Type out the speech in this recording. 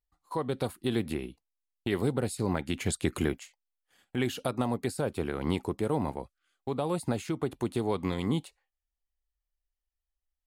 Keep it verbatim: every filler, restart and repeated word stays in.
хоббитов и людей, и выбросил магический ключ. Лишь одному писателю, Нику Перумову, удалось нащупать путеводную нить